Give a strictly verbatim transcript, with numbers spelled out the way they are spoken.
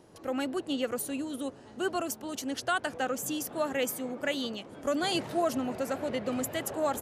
Про майбутнє Євросоюзу, вибори в Сполучених Штатах та російську агресію в Україні. Про неї кожному, хто заходить до мистецького арсеналу